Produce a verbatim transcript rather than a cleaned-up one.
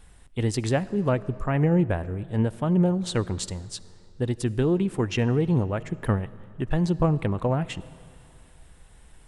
It is exactly like the primary battery in the fundamental circumstance that its ability for generating electric current depends upon chemical action.